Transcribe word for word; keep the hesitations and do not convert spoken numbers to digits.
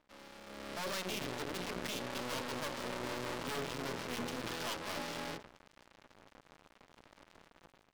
All I needed was Mister Pete to help the puppy. Those who were free to help us.